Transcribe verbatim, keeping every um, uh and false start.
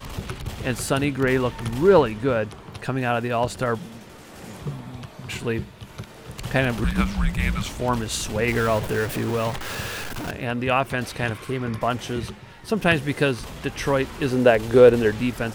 And Sonny Gray looked really good coming out of the All-Star. Actually, kind of has regained his form, his swagger out there, if you will. Uh, and the offense kind of came in bunches. Sometimes because Detroit isn't that good and their defense